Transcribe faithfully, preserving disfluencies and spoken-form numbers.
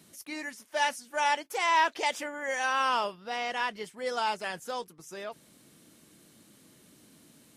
Scooter's the fastest ride in town. Catch her. Oh, man, I just realized I insulted myself.